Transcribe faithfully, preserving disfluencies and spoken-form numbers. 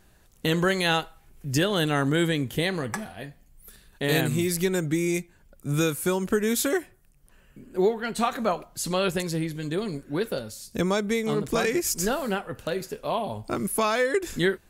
and bring out Dylan, our moving camera guy. And, and he's going to be the film producer? Well, we're going to talk about some other things that he's been doing with us. Am I being replaced? No, not replaced at all. I'm fired? You're